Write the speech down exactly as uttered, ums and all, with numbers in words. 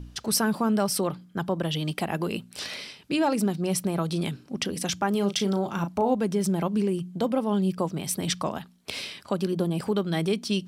San Juan del Sur na pobreží Nikaraguji. Bývali sme v miestnej rodine, učili sa španielčinu a po obede sme robili dobrovoľníkov v miestnej škole. Chodili do nej chudobné deti,